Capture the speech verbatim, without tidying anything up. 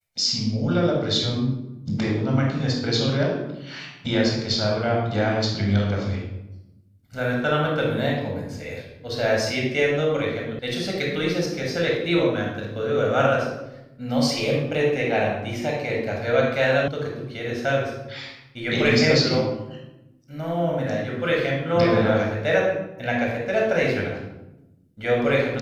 simula la presión de una máquina de espresso real y hace que salga ya exprimido el café. La neta no me termina de convencer. O sea, sí entiendo, por ejemplo, de hecho ese que tú dices que es selectivo mediante el código de barras, no siempre te garantiza que el café va a quedar al punto que tú quieres, ¿sabes? Y yo, por En esta sí, ejemplo, no, mira, yo por ejemplo, de en la verdad. cafetera, en la cafetera tradicional, yo por ejemplo